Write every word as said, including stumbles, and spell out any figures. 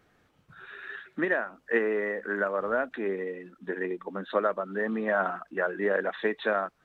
Mira, eh, la verdad que desde que comenzó la pandemia y al día de la fecha